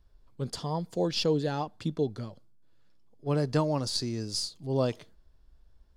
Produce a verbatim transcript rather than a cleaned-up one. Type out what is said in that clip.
When Tom Ford shows out, people go. What I don't want to see is, well, like,